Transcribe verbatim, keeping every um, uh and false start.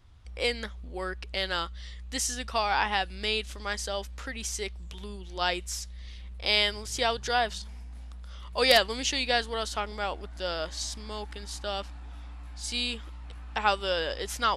in work, and uh, this is a car I have made for myself. Pretty sick blue lights, and let's see how it drives. Oh yeah, let me show you guys what I was talking about with the smoke and stuff. See how the it's not